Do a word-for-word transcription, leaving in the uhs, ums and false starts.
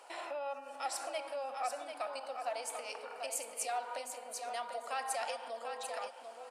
Aș spune că avem un capitol care este esențial pentru, cum spuneam, vocația etnologică